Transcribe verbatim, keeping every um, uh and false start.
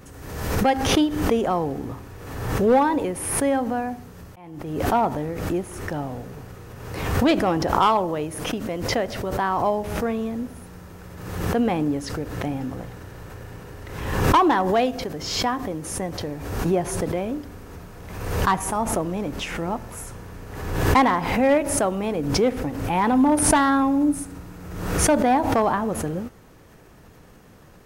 but keep the old. One is silver and the other is gold. We're going to always keep in touch with our old friends, the Manuscript family. On my way to the shopping center yesterday, I saw so many trucks and I heard so many different animal sounds, so therefore I was a little